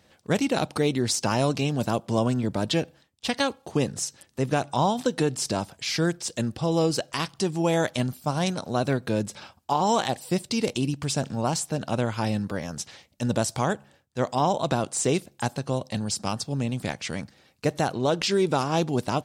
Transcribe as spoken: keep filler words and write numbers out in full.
Ready to upgrade your style game without blowing your budget? Check out Quince. They've got all the good stuff, shirts and polos, activewear, and fine leather goods, all at fifty to eighty percent less than other high-end brands. And the best part? They're all about safe, ethical, and responsible manufacturing. Get that luxury vibe without